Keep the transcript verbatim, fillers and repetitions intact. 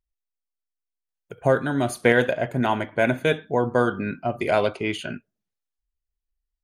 The partner must bear the economic benefit or burden of the allocation.